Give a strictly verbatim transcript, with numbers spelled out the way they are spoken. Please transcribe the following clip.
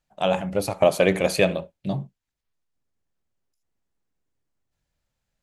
a las empresas para seguir creciendo, ¿no?